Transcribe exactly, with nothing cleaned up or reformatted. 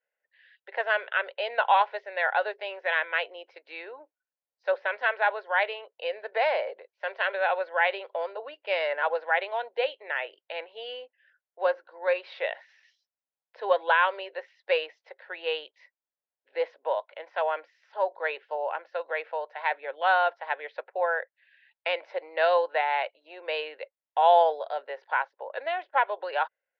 because I'm I'm in the office and there are other things that I might need to do. So sometimes I was writing in the bed. Sometimes I was writing on the weekend. I was writing on date night. And he was gracious to allow me the space to create this book. And so I'm so grateful. I'm so grateful to have your love, to have your support, and to know that you made all of this possible. And there's probably a